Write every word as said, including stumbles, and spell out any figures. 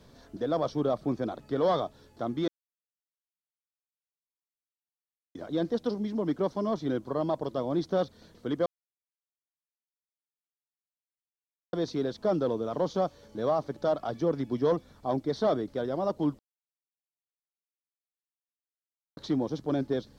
de la basura funcionar. Que lo haga también. Y ante estos mismos micrófonos y en el programa Protagonistas, Felipe sabe si el escándalo de la Rosa le va a afectar a Jordi Pujol, aunque sabe que la llamada cultura máximos exponentes